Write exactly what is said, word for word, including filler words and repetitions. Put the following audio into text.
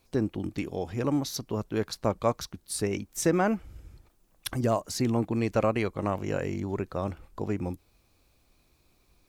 tuntiohjelmassa tuhatyhdeksänsataakaksikymmentäseitsemän. Ja silloin kun niitä radiokanavia ei juurikaan kovin monta